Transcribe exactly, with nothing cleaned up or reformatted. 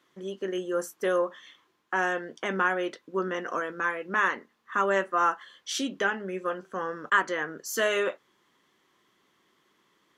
legally you're still um, a married woman or a married man. However, she done move on from Adam. So